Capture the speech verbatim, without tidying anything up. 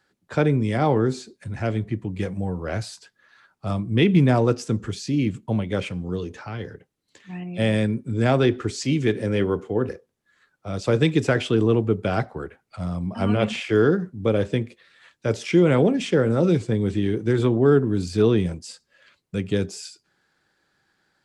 cutting the hours and having people get more rest, um, maybe now lets them perceive, oh my gosh, I'm really tired. Right. And now they perceive it and they report it. Uh, so I think it's actually a little bit backward. Um, I'm not sure, but I think that's true. And I want to share another thing with you. There's a word resilience that gets